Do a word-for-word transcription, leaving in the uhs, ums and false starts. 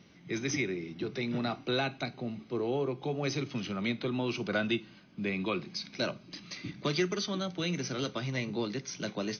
Es decir, yo tengo una plata, compro oro. ¿Cómo es el funcionamiento del modus operandi de Engoldex? Claro, cualquier persona puede ingresar a la página de Engoldex, la cual está